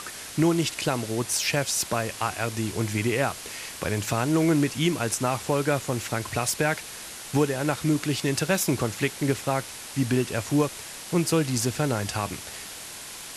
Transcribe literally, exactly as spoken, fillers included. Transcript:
Nur nicht Klamroths Chefs bei A R D und W D R. Bei den Verhandlungen mit ihm als Nachfolger von Frank Plasberg wurde er nach möglichen Interessenkonflikten gefragt, wie Bild erfuhr, und soll diese verneint haben.